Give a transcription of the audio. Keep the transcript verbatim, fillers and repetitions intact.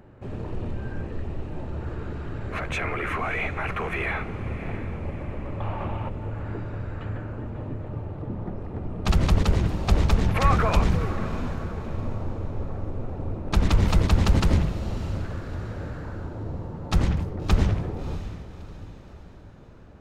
Facciamoli fuori, ma al tuo via.